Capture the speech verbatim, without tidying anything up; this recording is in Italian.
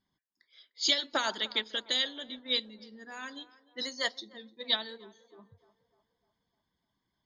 Sia il padre che il fratello divenne generali dell'esercito imperiale russo.